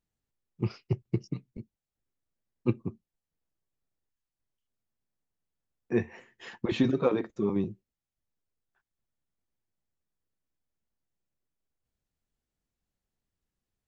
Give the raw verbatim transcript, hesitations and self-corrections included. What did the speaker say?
Oui, je suis d'accord avec toi, oui.